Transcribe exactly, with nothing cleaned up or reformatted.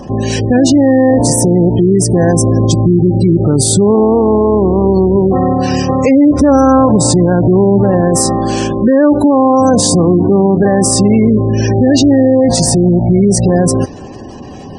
que a gente sempre esquece de tudo que passou. Então você adormece, meu coração endobrece, que a gente sempre esquece.